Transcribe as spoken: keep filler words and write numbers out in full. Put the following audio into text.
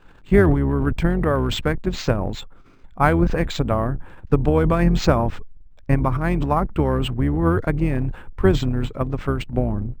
Here we were returned to our respective cells, I with Exodar, the boy by himself, and behind locked doors we were again prisoners of the firstborn.